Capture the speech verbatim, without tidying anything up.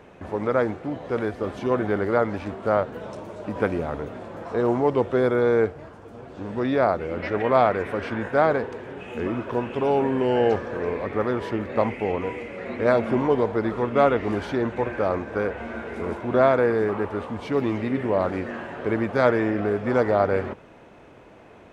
Diffonderà in tutte le stazioni delle grandi città italiane. È un modo per invogliare, agevolare, facilitare il controllo attraverso il tampone. È anche un modo per ricordare come sia importante curare le prescrizioni individuali per evitare il dilagare